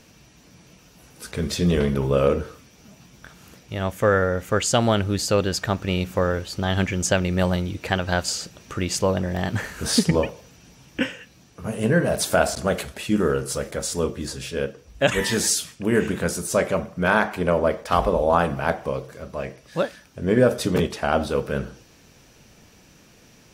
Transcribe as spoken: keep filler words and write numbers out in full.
It's continuing to load. You know, for, for someone who sold his company for nine hundred seventy million, you kind of have pretty slow internet. Slow. My internet's fast as my computer. It's like a slow piece of shit, which is weird because it's like a Mac, you know, like top of the line MacBook. And like, what? And maybe I have too many tabs open.